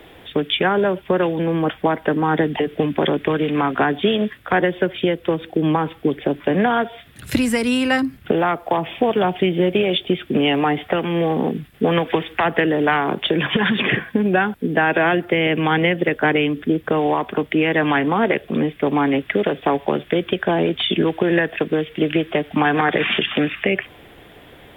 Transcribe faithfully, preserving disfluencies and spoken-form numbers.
socială, fără un număr foarte mare de cumpărători în magazin, care să fie toți cu mascuță pe nas. Frizeriile? La coafor, la frizerie, știți cum e, mai stăm uh, unul cu spatele la celălalt, da? Dar alte manevre care implică o apropiere mai mare, cum este o manicură sau cosmetică, aici lucrurile trebuie privite cu mai mare circumspecție.